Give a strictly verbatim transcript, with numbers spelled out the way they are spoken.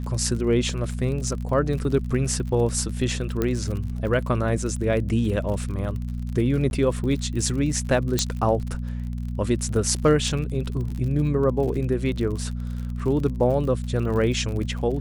consideration of things according to the principle of sufficient reason, and recognizes the idea of man, the unity of which is re-established out of its dispersion into innumerable individuals, through the bond of generation which holds